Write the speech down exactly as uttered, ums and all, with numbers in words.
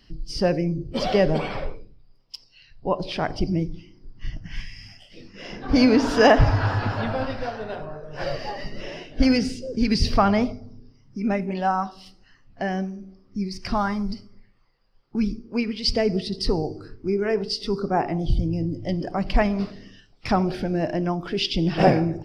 serving together. What attracted me? He was. Uh, he was. He was funny. He made me laugh. Um, he was kind. We we were just able to talk. We were able to talk about anything. And, and I came come from a, a non-Christian home,